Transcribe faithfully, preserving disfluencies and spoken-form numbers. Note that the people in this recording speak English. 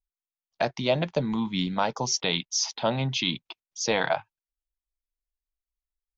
At the end of the movie Michael states, tongue-in-cheek, Sarah.